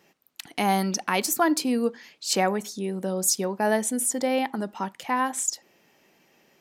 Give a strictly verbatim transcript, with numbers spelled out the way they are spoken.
And I just want to share with you those yoga lessons today on the podcast.